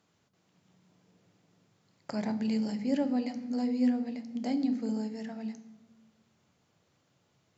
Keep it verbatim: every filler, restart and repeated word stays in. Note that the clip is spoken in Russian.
корабли лавировали лавировали да не вылавировали